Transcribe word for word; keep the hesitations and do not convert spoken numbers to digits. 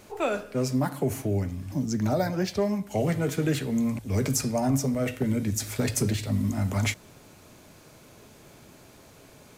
Das Makrofon. Signaleinrichtung brauche ich natürlich, um Leute zu warnen zum Beispiel, ne, die vielleicht zu dicht am Bahnsteig